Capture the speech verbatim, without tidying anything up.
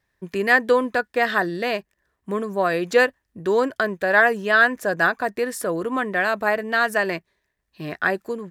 कॅन्टिनांत दोन टक्के हाल्लें म्हूण व्हॉयेजर दोन अंतराळ यान सदांखातीर सौर मंडळाभायर ना जालें हें आयकून